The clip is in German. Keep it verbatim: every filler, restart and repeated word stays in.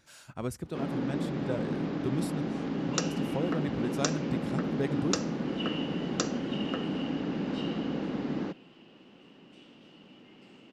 Aber es gibt auch einfach Menschen, die da, du müssen, die Feuerwehr und die Polizei nimmt die Krankenwägen durch.